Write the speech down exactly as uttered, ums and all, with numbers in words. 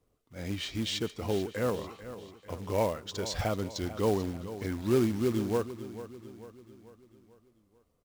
Man, he, he shipped the whole era of guards that's having to go and, and really, really work